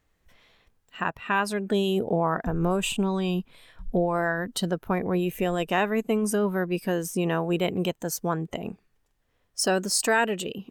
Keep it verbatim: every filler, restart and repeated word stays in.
haphazardly or emotionally, or to the point where you feel like everything's over because, you know, we didn't get this one thing. So the strategy